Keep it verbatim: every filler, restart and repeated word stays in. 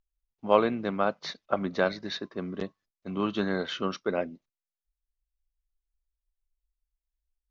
Volen de maig a mitjans de setembre en dues generacions per any.